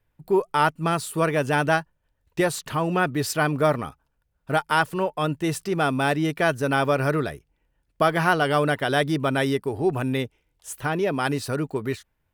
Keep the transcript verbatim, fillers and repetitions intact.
को आत्मा स्वर्ग जाँदा त्यस ठाउँमा विश्राम गर्न र आफ्नो अन्त्येष्टिमा मारिएका जनावरहरूलाई पगाहा लगाउनका लागि बनाइएको हो भन्ने स्थानीय मानिसहरूको विश्